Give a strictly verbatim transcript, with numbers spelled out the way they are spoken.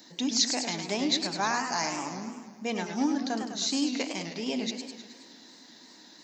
Dútske en Deenske Waadeilannen binne hûnderten sike en deade